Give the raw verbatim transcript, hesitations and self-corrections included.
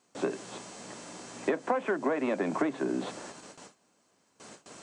If pressure gradient increases,